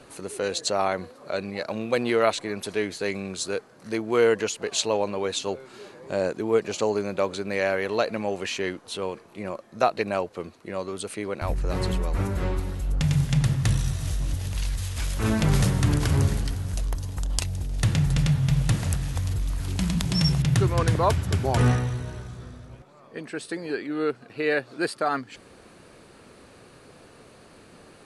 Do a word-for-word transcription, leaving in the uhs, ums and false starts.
for the first time, and, and when you were asking them to do things that they were just a bit slow on the whistle, uh, they weren't just holding the dogs in the area, letting them overshoot, so you know that didn't help them. You know there was a few went out for that as well. Good morning, Bob. Good morning. Interesting that you were here this time.